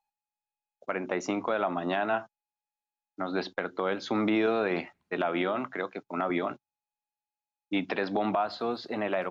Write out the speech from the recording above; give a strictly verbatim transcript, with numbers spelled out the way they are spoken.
cuarenta y cinco de la mañana nos despertó el zumbido de, del avión, creo que fue un avión, y tres bombazos en el aeropuerto.